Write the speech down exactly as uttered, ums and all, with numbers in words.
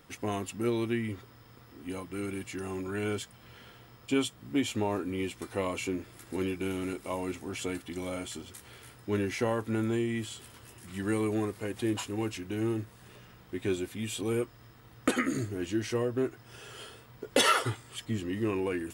responsibility. Y'all do it at your own risk. Just be smart and use precaution when you're doing it. Always wear safety glasses. When you're sharpening these, you really want to pay attention to what you're doing, because if you slip as you're sharpening it, excuse me, you're going to lay your